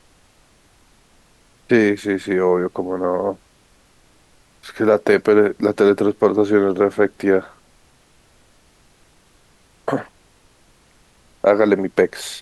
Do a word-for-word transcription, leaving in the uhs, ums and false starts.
Sí, sí, sí, obvio, cómo no. Es que la, tepe- la teletransportación es re efectiva. Hágale mi pex.